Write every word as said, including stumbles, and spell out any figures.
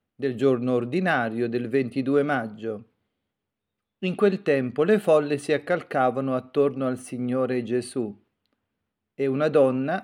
del giorno ordinario del ventidue maggio. In quel tempo le folle si accalcavano attorno al Signore Gesù e una donna